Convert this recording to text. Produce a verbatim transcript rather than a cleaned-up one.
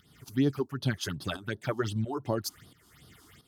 Vehicle protection plan that covers more parts.